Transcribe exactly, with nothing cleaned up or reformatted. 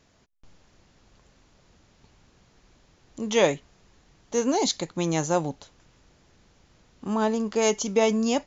джой ты знаешь как меня зовут маленькая тебя не